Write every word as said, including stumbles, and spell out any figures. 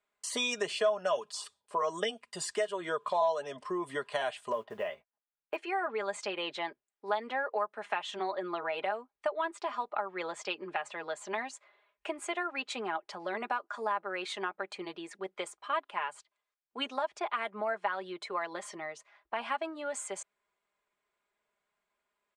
See the show notes for a link to schedule your call and improve your cash flow today. If you're a real estate agent, lender, or professional in Laredo that wants to help our real estate investor listeners, consider reaching out to learn about collaboration opportunities with this podcast. We'd love to add more value to our listeners by having you assist